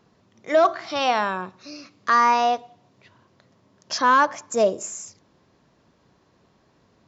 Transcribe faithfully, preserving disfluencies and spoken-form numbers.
Look here, I chalk this.